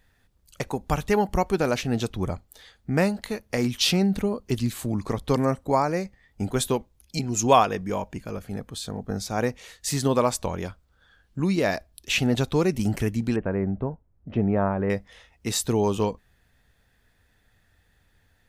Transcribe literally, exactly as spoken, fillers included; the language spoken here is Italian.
Ecco, partiamo proprio dalla sceneggiatura. Mank è il centro ed il fulcro attorno al quale, in questo inusuale biopic, alla fine possiamo pensare, si snoda la storia. Lui è sceneggiatore di incredibile talento, geniale, estroso.